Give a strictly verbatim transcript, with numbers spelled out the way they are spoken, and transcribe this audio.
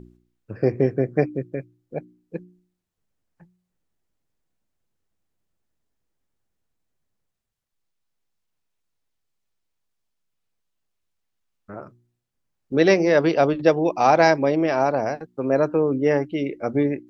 हाँ, मिलेंगे। अभी अभी जब वो आ रहा है, मई में आ रहा है, तो मेरा तो ये है कि अभी